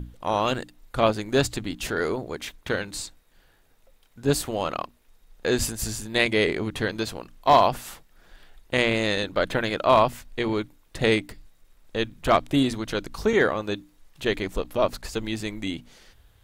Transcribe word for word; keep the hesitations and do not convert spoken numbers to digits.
on, causing this to be true, which turns this one off. Since this is negate, it would turn this one off, and by turning it off, it would take it drop these, which are the clear on the J K flip-flops, because I'm using the